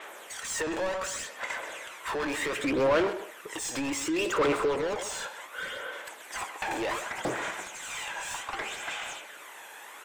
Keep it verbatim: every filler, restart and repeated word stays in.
Simplex forty fifty-one. It's D C, twenty-four volts. Yeah.